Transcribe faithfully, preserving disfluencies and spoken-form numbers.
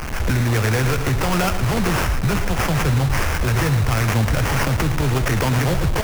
Le meilleur élève étant la Vendée, neuf pour cent seulement. La Vienne, par exemple, affiche un taux de pauvreté d'environ